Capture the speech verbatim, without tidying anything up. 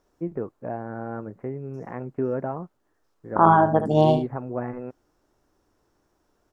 được uh, mình sẽ ăn trưa ở đó, rồi Ờ, được mình nghe. đi tham quan